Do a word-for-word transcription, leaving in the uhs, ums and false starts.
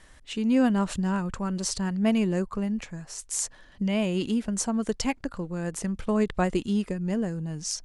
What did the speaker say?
She knew enough now to understand many local interests, nay, even some of the technical words employed by the eager mill owners.